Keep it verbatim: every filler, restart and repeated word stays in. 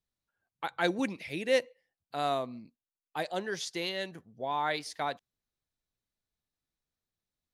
I, I wouldn't hate it. Um, I understand why Scott